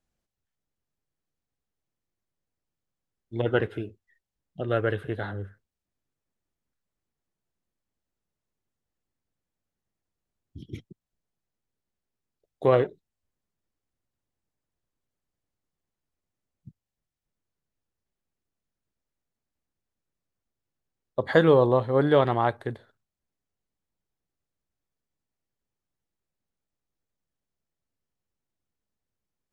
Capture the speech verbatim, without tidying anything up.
الله يبارك فيك. الله يبارك فيك يا حبيبي. كويس. طب حلو والله، قول لي وانا معاك كده.